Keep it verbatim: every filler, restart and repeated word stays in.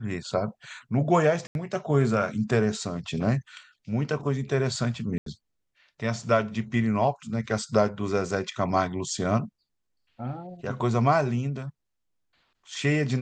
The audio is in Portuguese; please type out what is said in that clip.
ver, sabe? No Goiás tem muita coisa interessante, né? Muita coisa interessante mesmo. Tem a cidade de Pirinópolis, né? Que é a cidade do Zezé de Camargo e Luciano, Ah, que é a coisa mais linda, cheia de